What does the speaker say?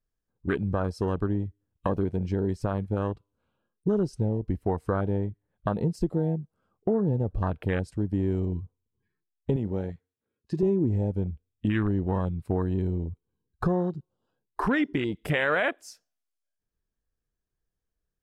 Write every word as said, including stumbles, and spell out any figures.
Written by a celebrity other than Jerry Seinfeld? Let us know before Friday on Instagram or in a podcast review. Anyway, today we have an eerie one for you called Creepy Carrots.